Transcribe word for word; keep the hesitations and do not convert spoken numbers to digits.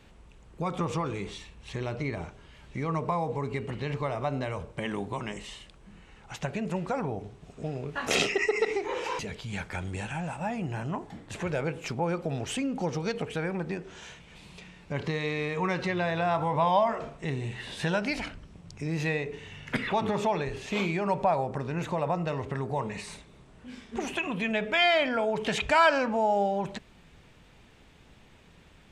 Cuatro soles se la tira. Yo no pago porque pertenezco a la banda de los pelucones. Hasta que entra un calvo. Uh. Y aquí ya cambiará la vaina, ¿no? Después de haber chupado yo como cinco sujetos que se habían metido. Este, una chela helada, por favor. Eh, se la tira. Y dice, cuatro soles. Sí, yo no pago, pertenezco a la banda de los pelucones. Pero usted no tiene pelo, usted es calvo. Usted...